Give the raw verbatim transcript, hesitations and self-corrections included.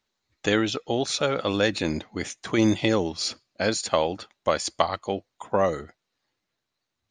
There is also a legend with Twin Hills, as told by Sparkle Crowe.